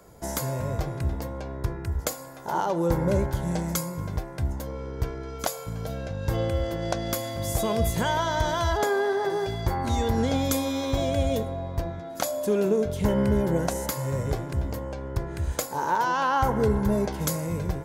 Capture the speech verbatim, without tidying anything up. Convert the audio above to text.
I will make it. Sometimes you need to look in the mirror, say, I will make it.